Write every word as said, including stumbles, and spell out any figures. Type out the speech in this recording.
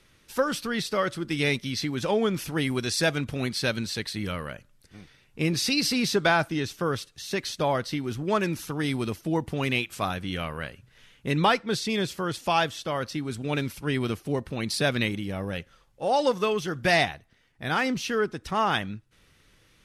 First three starts with the Yankees, he was oh and three with a seven point seven six E R A. In C C Sabathia's first six starts, he was one and three with a four point eight five E R A. In Mike Mussina's first five starts, he was one and three with a four point seven eight E R A. All of those are bad. And I am sure at the time,